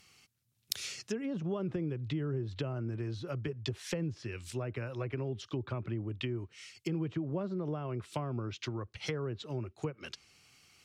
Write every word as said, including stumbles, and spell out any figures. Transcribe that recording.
There is one thing that Deere has done that is a bit defensive, like a like an old school company would do, in which it wasn't allowing farmers to repair its own equipment.